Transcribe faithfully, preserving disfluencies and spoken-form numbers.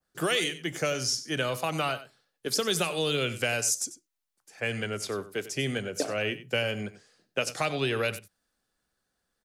great because, you know, if I'm not, if somebody's not willing to invest ten minutes or fifteen minutes, yeah. right, then that's probably a red